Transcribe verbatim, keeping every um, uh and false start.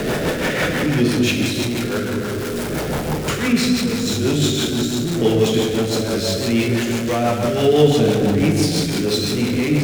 Trees almost as the bulls and wreaths, the city